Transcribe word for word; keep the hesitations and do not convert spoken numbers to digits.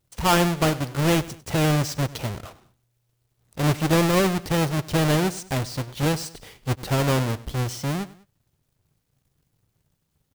time by the great Terence McKenna. And if you don't know who Terence McKenna is, I suggest you turn on your P C